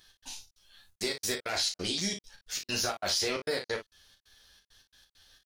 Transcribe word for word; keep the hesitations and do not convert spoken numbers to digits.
Des de Brasilill fins a la Selva de Ter.